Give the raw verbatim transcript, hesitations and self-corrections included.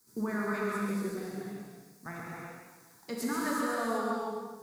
where race is presented, right? It's not as though